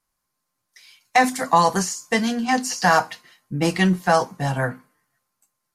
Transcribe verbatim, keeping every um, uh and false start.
After all the spinning had stopped, Megan felt better.